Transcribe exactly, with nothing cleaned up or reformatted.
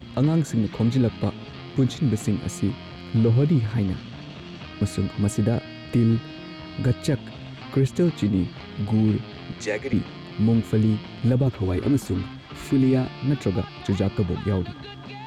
ꯑꯉꯥꯡꯁꯤꯡꯅ ꯈꯣꯝꯖꯤꯜꯂꯛꯄ ꯄꯨꯟꯁꯤꯟꯕꯁꯤꯡ ꯑꯁꯤ ꯂꯣꯍꯔꯤ ꯍꯥꯏꯅ ꯑꯃꯁꯨꯡ ꯃꯁꯤꯗ ꯇꯤꯜ, ꯒꯆꯆꯛ, ꯀ꯭ꯔꯤꯁꯇꯦꯜ ꯆꯤꯅꯤ, ꯒꯨꯔ, ꯖꯦꯒꯔꯤ, ꯃꯨꯡꯐꯂꯤ, ꯂꯩꯕꯥꯛ ꯍꯋꯥꯏ ꯑꯃꯁꯨꯡ ꯐꯨꯂꯤꯌꯥ ꯅꯠꯇ꯭ꯔꯒ ꯆꯨꯖꯥꯛ ꯀꯕꯣꯛ ꯌꯥꯎꯔꯤ꯫